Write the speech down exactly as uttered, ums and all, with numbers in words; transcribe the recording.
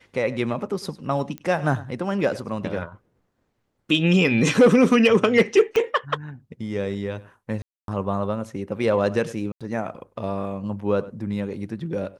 Kayak game apa tuh Subnautica. Nah, itu main nggak Subnautica? Nah, pingin, belum punya uangnya juga. Iya iya. Eh, mahal mahal banget sih. Tapi ya wajar sih. Maksudnya eh, ngebuat dunia kayak gitu juga